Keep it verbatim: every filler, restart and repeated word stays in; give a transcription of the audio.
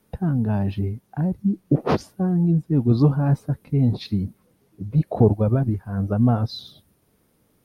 Igitangaje ari uko usanga inzego zo hasi akenshi bikorwa babihanze amaso